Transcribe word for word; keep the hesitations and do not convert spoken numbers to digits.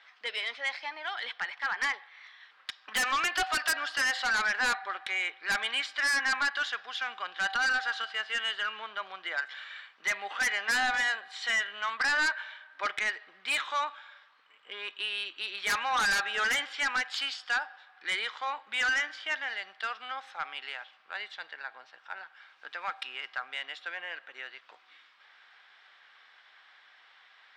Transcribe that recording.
de violencia de género les parezca banal. De momento faltan ustedes a la verdad, porque la ministra Ana Mato se puso en contra de todas las asociaciones del mundo mundial de mujeres, nada de ser nombrada, porque dijo y, y, y llamó a la violencia machista, le dijo violencia en el entorno familiar. Lo ha dicho antes la concejala, lo tengo aquí eh, también, esto viene del periódico.